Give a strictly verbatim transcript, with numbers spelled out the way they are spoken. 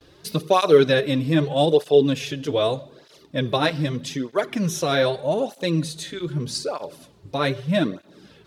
the Father, that in him all the fullness should dwell, and by him to reconcile all things to himself, by him